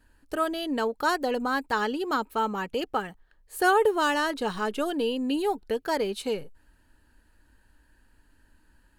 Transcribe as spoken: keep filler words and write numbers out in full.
ત્રોને નૌકાદળમાં તાલીમ આપવા માટે પણ સઢવાળા જહાજોને નિયુક્ત કરે છે.